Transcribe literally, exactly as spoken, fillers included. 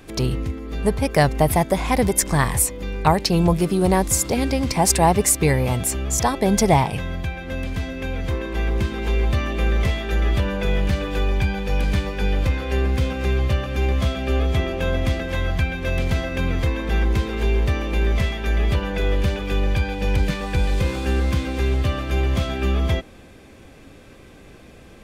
The pickup that's at the head of its class. Our team will give you an outstanding test drive experience. Stop in today.